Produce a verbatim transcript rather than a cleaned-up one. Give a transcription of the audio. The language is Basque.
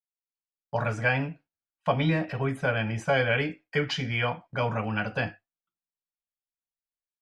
Horrez gain, familia egoitzaren izaerari eutsi dio gaur egun arte.